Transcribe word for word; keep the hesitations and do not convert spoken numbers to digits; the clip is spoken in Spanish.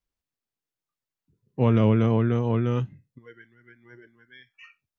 Hola, hola, hola, hola. Nueve, nueve, nueve, nueve.